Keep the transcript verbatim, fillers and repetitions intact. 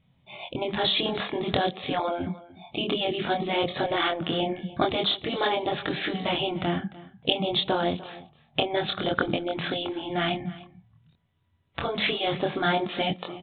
in den verschiedensten Situationen, die dir wie von selbst von der Hand gehen. Und jetzt spür mal in das Gefühl dahinter, in den Stolz, in das Glück und in den Frieden hinein. Punkt vier ist das Mindset.